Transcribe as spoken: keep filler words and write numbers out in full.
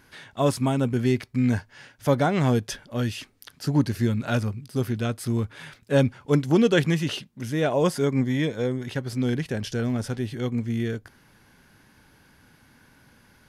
aus meiner bewegten Vergangenheit euch zugute führen. Also, so viel dazu. Ähm, und wundert euch nicht, ich sehe aus irgendwie, äh, ich habe jetzt eine neue Lichteinstellung, das hatte ich irgendwie